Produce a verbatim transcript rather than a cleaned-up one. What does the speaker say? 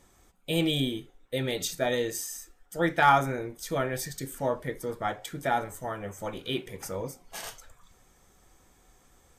any image that is three thousand two hundred sixty-four pixels by two thousand four hundred forty-eight pixels.